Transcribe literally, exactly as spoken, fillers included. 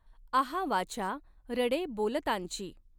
आहा वाचा रडे बोलतांचि।